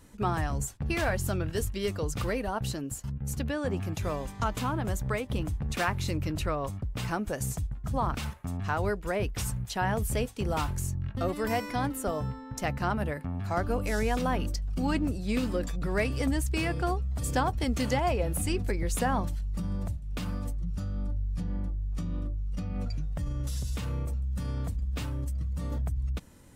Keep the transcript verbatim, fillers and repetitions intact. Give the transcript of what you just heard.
miles. Here are some of this vehicle's great options: stability control, autonomous braking, traction control, compass, clock, power brakes, child safety locks, overhead console, tachometer, cargo area light. Wouldn't you look great in this vehicle? Stop in today and see for yourself.